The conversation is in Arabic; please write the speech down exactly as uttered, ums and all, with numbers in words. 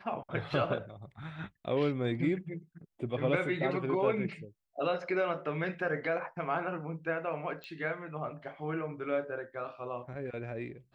محمد شهر. اول ما يجيب تبقى خلاص امبابي انت يجيب عارف ان انت الجون، هتكسب. خلاص كده انا اطمنت يا رجاله، احنا معانا ريمونتادا وماتش جامد وهنكحولهم دلوقتي يا رجاله خلاص. ايوه دي حقيقة.